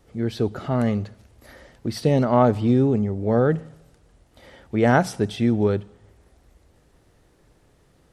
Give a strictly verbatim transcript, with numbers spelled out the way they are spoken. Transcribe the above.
You are so kind. We stand in awe of you and your word. We ask that you would